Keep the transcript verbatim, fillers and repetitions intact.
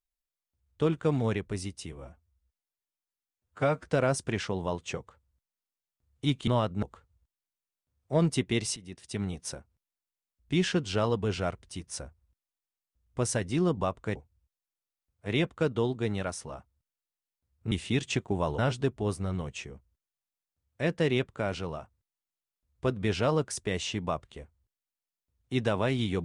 Только море позитива. Как-то раз пришел волчок и кинул однок. Он теперь сидит в темнице. Пишет жалобы жар-птица. Посадила бабка. Репка долго не росла. Эфирчик уволок однажды поздно ночью. Эта репка ожила. Подбежала к спящей бабке. И давай ее